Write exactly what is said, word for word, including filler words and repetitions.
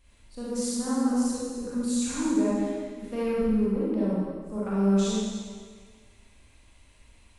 So the smell must have become stronger if they opened the window, thought Alyosha.